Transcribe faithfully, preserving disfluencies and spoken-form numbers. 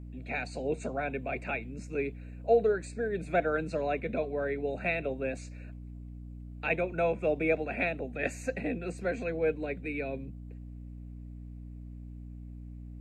castle surrounded by titans. The older, experienced veterans are like, don't worry, we'll handle this. I don't know if they'll be able to handle this, and especially with, like, the, um...